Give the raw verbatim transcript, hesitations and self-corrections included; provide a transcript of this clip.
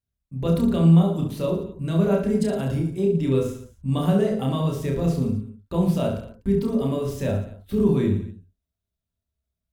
बथुकम्मा उत्सव नवरात्रीच्या आधी एक दिवस महालय अमावास्येपासून कंसात पितृ अमावस्या सुरू होईल.